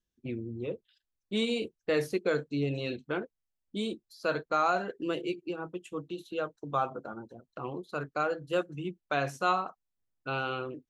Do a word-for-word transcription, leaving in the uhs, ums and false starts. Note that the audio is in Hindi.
की हुई है कि कैसे करती है नियंत्रण। कि सरकार, मैं एक यहाँ पे छोटी सी आपको बात बताना चाहता हूँ, सरकार जब भी पैसा